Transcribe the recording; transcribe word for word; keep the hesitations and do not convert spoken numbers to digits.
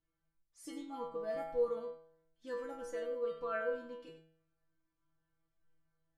சினிமாவுக்கு வேற போறோம். எவ்வளவு செலவு வைப்பாளோ இன்னைக்கு.